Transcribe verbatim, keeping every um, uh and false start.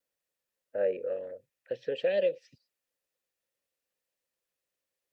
أيوه، بس مش عارف.